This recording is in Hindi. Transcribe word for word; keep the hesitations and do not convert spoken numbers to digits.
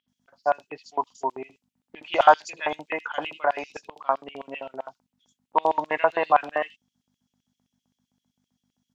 साल के स्पोर्ट्स को भी, क्योंकि आज के टाइम पे खाली पढ़ाई से तो काम नहीं होने वाला। तो मेरा तो ये मानना है